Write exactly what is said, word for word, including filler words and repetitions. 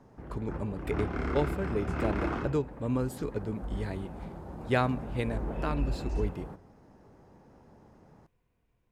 ꯈꯣꯡꯎꯞ ꯑꯃ ꯀꯛꯑꯦ ꯑꯣꯐꯔ ꯂꯩꯔꯤꯀꯥꯟꯗ ꯑꯗꯣ ꯃꯃꯜꯁꯨ ꯑꯗꯨꯝ ꯌꯥꯏꯌꯦ ꯌꯥꯝ ꯍꯦꯟꯅ ꯇꯥꯡꯕꯁꯨ ꯑꯣꯏꯗꯦ꯫